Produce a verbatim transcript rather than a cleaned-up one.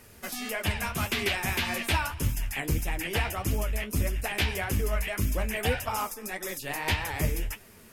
She a me nobody else. Anytime me a go for them, same time me a do them. When me rip off the negligee.